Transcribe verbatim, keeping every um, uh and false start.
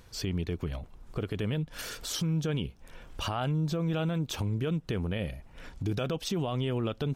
셈이 되고요. 그렇게 되면 순전히 반정이라는 정변 때문에 느닷없이 왕위에 올랐던